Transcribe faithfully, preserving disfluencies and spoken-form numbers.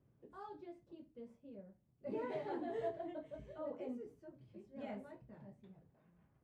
I'll just keep this here. Yeah. Oh, this is so cute. Really yes. I like that.